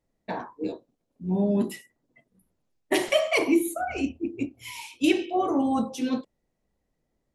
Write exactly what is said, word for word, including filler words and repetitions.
Tá, eu. Muito. É isso aí. E por último,